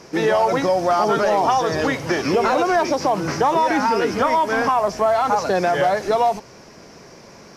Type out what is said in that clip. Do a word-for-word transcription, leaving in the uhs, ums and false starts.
We all week? Go around Hollis week then. Yo, let me ask you something. Y'all all these Y'all all from Hollis, right? I understand that, right? Y'all all